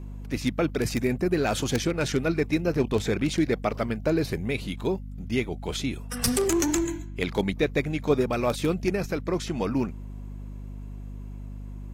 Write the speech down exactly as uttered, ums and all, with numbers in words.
Participa el presidente de la Asociación Nacional de Tiendas de Autoservicio y Departamentales en México, Diego Cosío. El Comité Técnico de Evaluación tiene hasta el próximo lunes